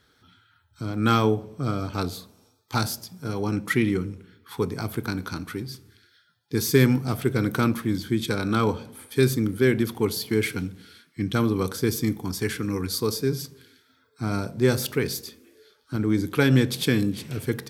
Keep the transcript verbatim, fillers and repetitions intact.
uh, now uh, has passed uh, one trillion for the African countries. The same African countries which are now facing very difficult situation in terms of accessing concessional resources, uh, they are stressed. And with climate change affecting